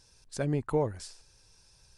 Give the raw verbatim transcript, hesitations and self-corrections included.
Semi-chorus.